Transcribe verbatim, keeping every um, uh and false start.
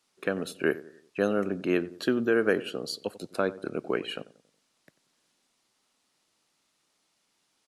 chemistry generally give two derivations of the title equation.